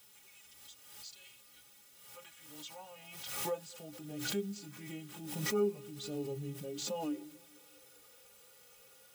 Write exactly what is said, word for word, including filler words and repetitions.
But if he was right, Renz thought the next instant regained full control of himself and made no sign.